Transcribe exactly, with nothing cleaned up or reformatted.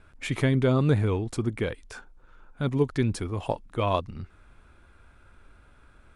She came down the hill to the gate, and looked into the hot garden.